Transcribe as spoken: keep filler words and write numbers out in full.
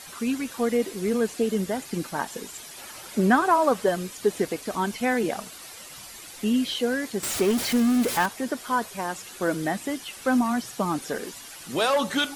pre-recorded real estate investing classes, not all of them specific to Ontario. Be sure to stay tuned after the podcast for a message from our sponsors. Well, good